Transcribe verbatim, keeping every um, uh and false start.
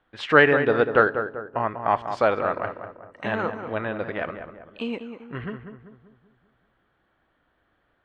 straight into the dirt on off the side of the runway, and oh. went into the cabin. Ew. Mm-hmm.